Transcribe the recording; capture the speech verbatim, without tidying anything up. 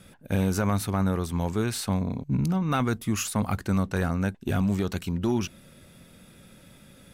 e, zaawansowane rozmowy, są, no nawet już są akty notarialne. Ja mówię o takim dużym